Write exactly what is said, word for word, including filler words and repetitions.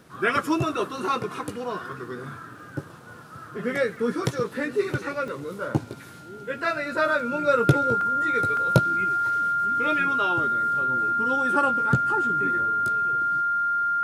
내가 줬는데 어떤 사람도 갖고 돌아왔거든 그냥. 그게 더 효율적으로 펜팅이면 상관이 없는데 일단은 이 사람이 뭔가를 보고 움직였거든. 그럼 이로 나와야 돼 자동으로. 그러고 이 사람도 딱 타시 움직여.